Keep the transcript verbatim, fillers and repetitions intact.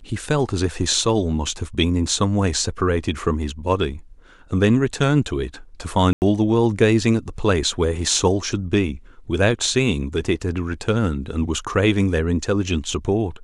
He felt as if his soul must have been in some way separated from his body, and then returned to it to find all the world gazing at the place where his soul should be, without seeing that it had returned and was craving their intelligent support.